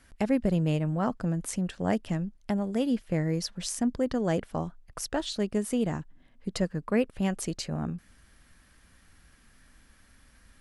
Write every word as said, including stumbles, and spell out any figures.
Everybody made him welcome and seemed to like him, and the lady fairies were simply delightful, especially Gazeta, who took a great fancy to him.